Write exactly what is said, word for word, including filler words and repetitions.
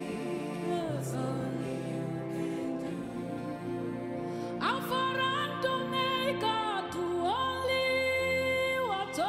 Alpha and Omega, to only what